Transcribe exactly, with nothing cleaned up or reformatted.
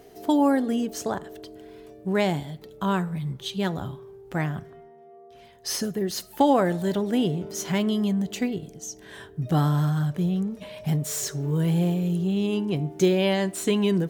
Four leaves left. Red, orange, yellow, brown. So there's four little leaves hanging in the trees, bobbing and swaying and dancing in the